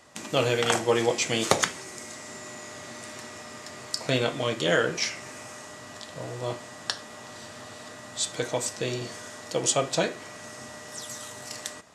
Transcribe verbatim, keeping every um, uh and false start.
not having everybody watch me clean up my garage, I'll uh, just pick off the double-sided tape.